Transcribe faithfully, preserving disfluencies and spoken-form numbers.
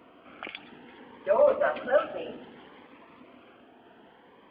Doors are closing.